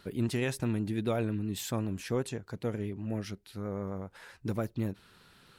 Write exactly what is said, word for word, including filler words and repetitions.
интересном индивидуальном инвестиционном счете, который может давать мне